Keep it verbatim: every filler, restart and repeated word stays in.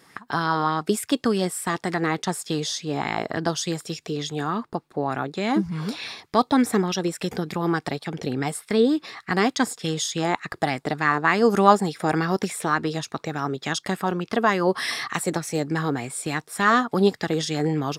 Vyskytuje sa teda najčastejšie do šiestich týždňoch po pôrode. Mm-hmm. Potom sa môže vyskytnúť v druhom a treťom trimestri a najčastejšie, ak pretrvávajú v rôznych formách, od tých slabých až po tie veľmi ťažké formy, trvajú asi do siedmeho mesiaca. U niektorých žien môžu